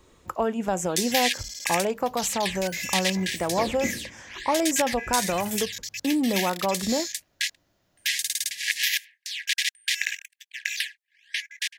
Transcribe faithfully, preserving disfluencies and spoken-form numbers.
oliwa z oliwek, olej kokosowy, olej migdałowy, olej z awokado lub inny łagodny,